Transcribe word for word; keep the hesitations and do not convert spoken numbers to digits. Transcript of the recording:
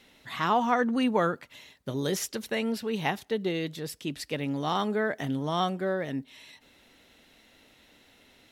How hard we work, the list of things we have to do just keeps getting longer and longer. And